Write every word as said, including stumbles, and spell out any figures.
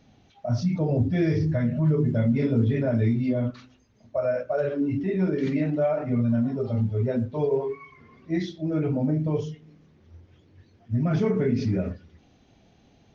Así como ustedes, calculo que también los llena de alegría. Para, para el Ministerio de Vivienda y Ordenamiento Territorial todo es uno de los momentos de mayor felicidad.